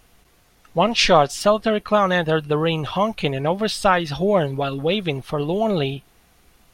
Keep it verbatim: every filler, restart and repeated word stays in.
One shot, solitary clown entered the ring honking an oversized horn while waving forlornly.